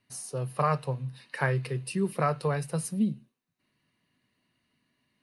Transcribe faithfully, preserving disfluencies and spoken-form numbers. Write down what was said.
fraton, kaj ke tiu frato estas vi.